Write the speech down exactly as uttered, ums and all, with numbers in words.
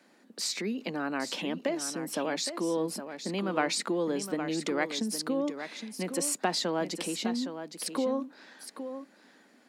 street and on our street campus. And, our and so, campus. Our schools, and so our the name of our school is the New Direction School, and it's a special education, it's a special education school. school.